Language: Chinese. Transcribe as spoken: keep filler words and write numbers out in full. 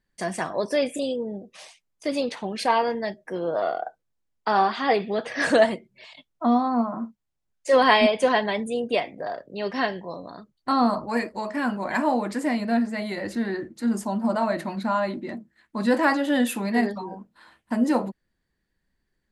想想，我最近最近重刷的那个呃《哈利波特》，哦，就还就还蛮经典的，你有看过吗？嗯，我也我看过，然后我之前一段时间也是就是从头到尾重刷了一遍。我觉得它就是属于那种很久不